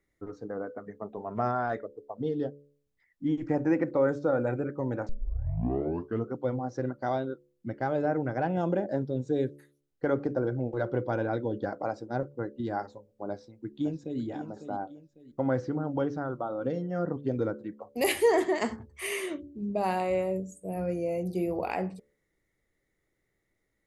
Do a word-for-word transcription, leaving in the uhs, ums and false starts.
lo celebras también con tu mamá y con tu familia. Y fíjate de que todo esto de hablar de recomendaciones, que es lo que podemos hacer, me acaba, de, me acaba de dar una gran hambre, entonces creo que tal vez me voy a preparar algo ya para cenar, porque aquí ya son como las cinco y quince y ya me está, como decimos en buen salvadoreño, rugiendo la tripa. Vaya, está bien, yo igual.